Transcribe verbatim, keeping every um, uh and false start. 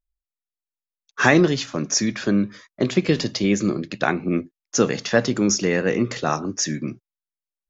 Heinrich von Zütphen entwickelte Thesen und Gedanken zur Rechtfertigungslehre in klaren Zügen.